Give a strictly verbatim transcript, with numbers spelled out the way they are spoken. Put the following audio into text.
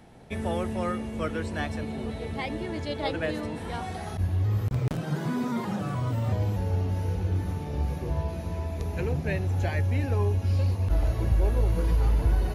Forward for further snacks and food. Okay, thank you, Vijay. Thank you. Yeah. Hello friends, chai pee lo.